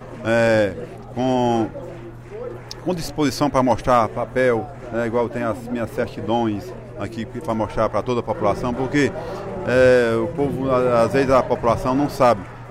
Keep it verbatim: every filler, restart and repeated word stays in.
é, com, com disposição para mostrar papel, né, igual tem as minhas certidões aqui para mostrar para toda a população, porque é, o povo, às vezes a população não sabe